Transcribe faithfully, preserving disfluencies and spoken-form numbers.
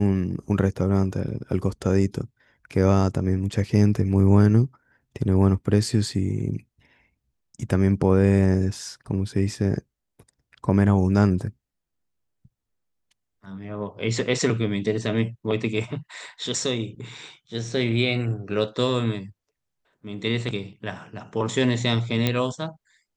un, un restaurante al, al costadito, que va también mucha gente, muy bueno, tiene buenos precios y, y también podés, como se dice, comer abundante. Ah, mira vos, Eso, eso es lo que me interesa a mí. Viste que yo soy, yo soy bien glotón, me, me interesa que las, las porciones sean generosas